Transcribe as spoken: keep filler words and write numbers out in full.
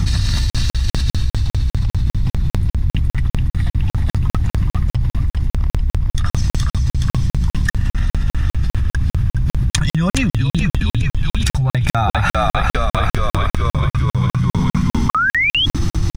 You know what you need? Like, uh, like, uh, like, uh, like, uh, like, uh,